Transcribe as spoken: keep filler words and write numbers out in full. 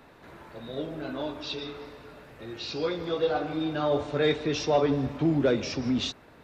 Como una noche, el sueño de la mina ofrece su aventura y su misterio.